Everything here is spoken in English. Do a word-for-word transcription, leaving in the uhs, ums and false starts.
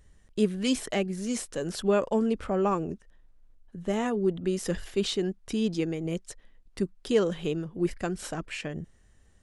If this existence were only prolonged, there would be sufficient tedium in it to kill him with consumption.